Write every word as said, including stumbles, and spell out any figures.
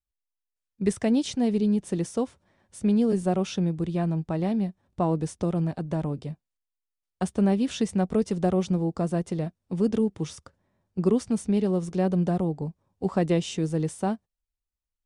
Бесконечная вереница лесов сменилась заросшими бурьяном полями по обе стороны от дороги. Остановившись напротив дорожного указателя «Выдра-Упужск», грустно смерила взглядом дорогу, уходящую за леса,